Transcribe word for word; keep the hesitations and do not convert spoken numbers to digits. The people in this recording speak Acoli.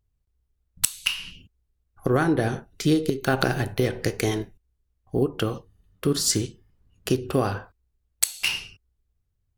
Rwanda tye ki kaka adek keken: Hutu, Tutsi ki Twa.